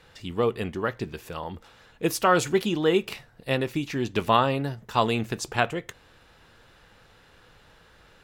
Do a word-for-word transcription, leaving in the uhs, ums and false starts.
He wrote and directed the film. It stars Ricki Lake, and it features Divine, Colleen Fitzpatrick,